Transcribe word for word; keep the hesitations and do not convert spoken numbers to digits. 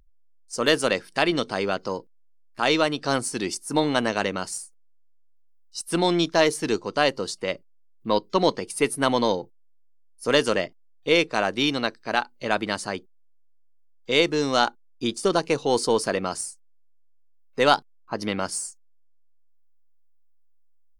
それぞれふたりの対話と会話に関する質問が流れます。質問に対する答えとして、最も適切なものを、それぞれ A から D の中から選びなさい。英文は一度だけ放送されます。では、始めます。